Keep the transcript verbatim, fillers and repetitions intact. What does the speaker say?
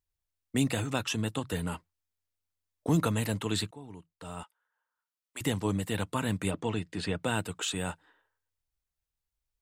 Minkä hyväksymme totena? Kuinka meidän tulisi kouluttaa? Miten voimme tehdä parempia poliittisia päätöksiä?